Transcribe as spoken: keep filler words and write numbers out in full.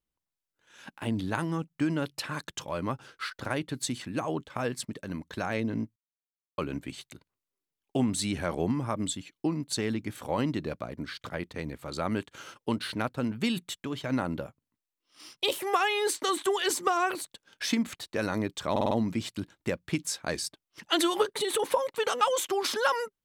Ein langer, dünner Tagträumer streitet sich lauthals mit einem kleinen, tollen Wichtel. Um sie herum haben sich unzählige Freunde der beiden Streithähne versammelt und schnattern wild durcheinander. »Ich weiß, dass du es warst«, schimpft der lange Traumwichtel, der Pitz heißt. »Also rück sie sofort wieder raus, du Schlamm!«